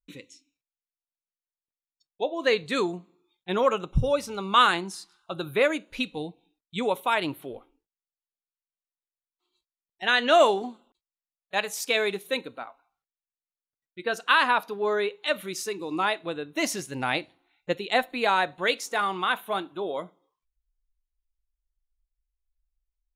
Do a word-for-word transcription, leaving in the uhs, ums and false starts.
it. What will they do in order to poison the minds of the very people you are fighting for? And I know that it's scary to think about, because I have to worry every single night whether this is the night that the F B I breaks down my front door